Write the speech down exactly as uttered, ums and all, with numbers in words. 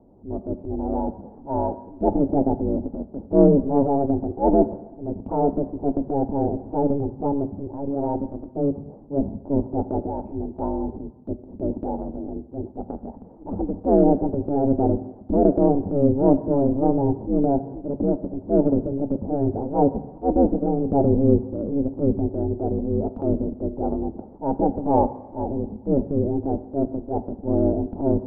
message in our life. Uh, making sure that the, the story is more relevant than ever. It makes politics and social satire exciting and fun, mixing ideological debate with cool stuff like action and violence and big space battles and, and, and stuff like that. Uh, the story has something for everybody. Political intrigue, war stories, romance, humor. It appeals to conservatives and libertarians alike, or basically anybody who's, uh, who's a free thinker, anybody who opposes big government. Uh, best of all, uh, it is fiercely anti-social justice warrior and post